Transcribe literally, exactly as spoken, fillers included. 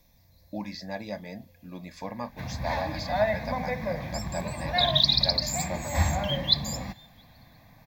Originàriament, l'uniforme constava de samarreta blanca, pantaló negre i calços de màniga curta.